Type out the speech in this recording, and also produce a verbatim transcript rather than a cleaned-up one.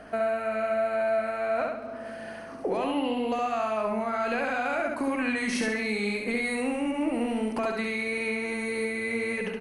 والله على كل شيء قدير.